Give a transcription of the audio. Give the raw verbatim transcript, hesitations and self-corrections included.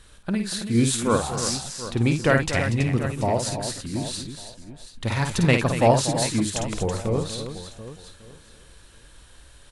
An excuse for us to meet D'Artagnan with a false excuse? To have to make a false excuse to Porthos?